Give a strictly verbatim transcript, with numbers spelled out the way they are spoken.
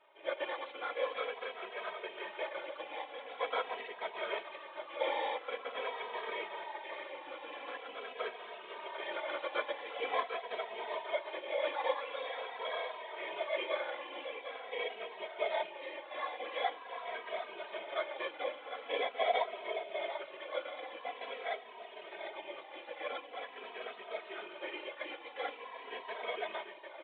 Ya tenemos una deuda de presencia de la iglesia, casi como otra modificación o frente de lo que ocurre. No estoy manejando la empresa. Lo que nosotros exigimos es que los niños, los jóvenes, nos sigan, nos puedan apoyar en nuestro acceso de la cara específico de la representación legal, como nos consejieron para que nos dé la situación verídica y eficaz de este problema.